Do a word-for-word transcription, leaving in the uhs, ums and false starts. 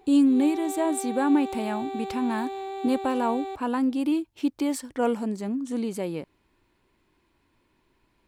इं नैरोजा जिबा मायथाइयाव बिथाङा नेपालाव फालांगिरि हितेश रल्हनजों जुलि जायो।